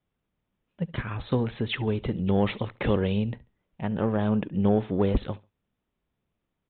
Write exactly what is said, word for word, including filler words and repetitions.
The castle is situated north of Killaraine and around north west of